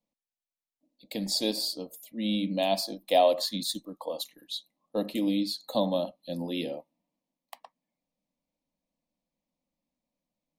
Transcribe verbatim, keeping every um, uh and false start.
It consists of three massive galaxy superclusters, Hercules, Coma, and Leo.